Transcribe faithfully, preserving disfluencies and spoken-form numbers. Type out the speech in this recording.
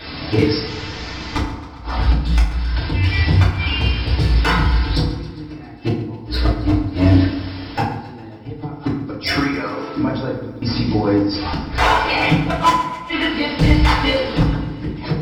Yes. Trio, much like the Beastie Boys.